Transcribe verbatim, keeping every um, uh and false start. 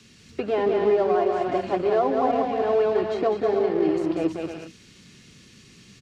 began to realize they had no way of knowing the children in these cases.